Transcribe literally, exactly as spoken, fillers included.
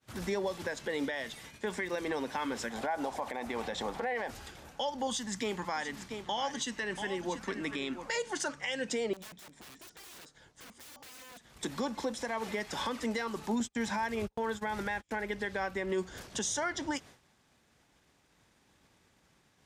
the deal was with that spinning badge. Feel free to let me know in the comment section, because I have no fucking idea what that shit was. But anyway, all the bullshit this game provided, this game provided all the shit that Infinity Ward put in the game, made for some entertaining YouTube footage. To good clips that I would get, to hunting down the boosters, hiding in corners around the map, trying to get their goddamn new, to surgically